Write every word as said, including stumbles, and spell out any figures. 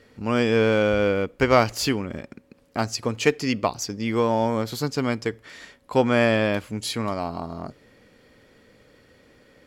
eh, preparazione, anzi concetti di base, dico sostanzialmente come funziona la